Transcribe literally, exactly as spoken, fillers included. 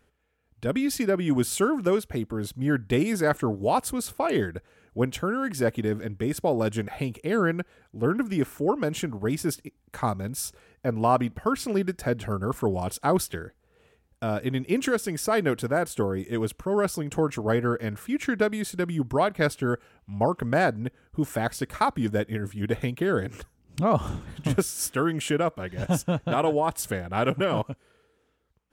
W C W was served those papers mere days after Watts was fired, when Turner executive and baseball legend Hank Aaron learned of the aforementioned racist comments and lobbied personally to Ted Turner for Watts' ouster. Uh, in an interesting side note to that story, it was Pro Wrestling Torch writer and future W C W broadcaster Mark Madden who faxed a copy of that interview to Hank Aaron. Oh. Just stirring shit up, I guess. Not a Watts fan. I don't know.